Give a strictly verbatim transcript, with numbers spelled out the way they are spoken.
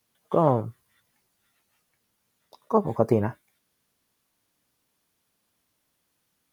ก็ ก็ปกตินะ